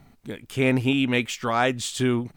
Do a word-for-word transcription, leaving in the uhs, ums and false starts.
Can he make strides to